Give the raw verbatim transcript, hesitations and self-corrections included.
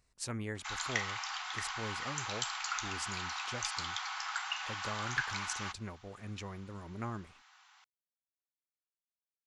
Some years before, this boy's uncle, who was named Justin, had gone to Constantinople and joined the Roman army.